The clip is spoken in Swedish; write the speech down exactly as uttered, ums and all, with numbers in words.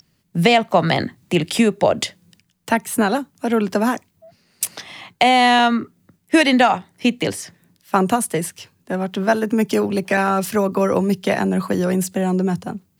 Välkommen till Q-pod. Tack snälla, vad roligt att vara här. Um, hur är din dag hittills? Fantastisk. Det har varit väldigt mycket olika frågor och mycket energi och inspirerande möten.